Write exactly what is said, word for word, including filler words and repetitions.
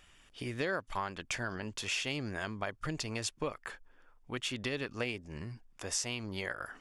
He thereupon determined to shame them by printing his book, which he did at Leyden the same year.